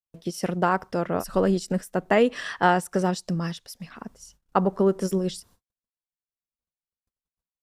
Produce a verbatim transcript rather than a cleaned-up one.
якийсь редактор психологічних статей сказав, що ти маєш посміхатися. Або коли ти злишся.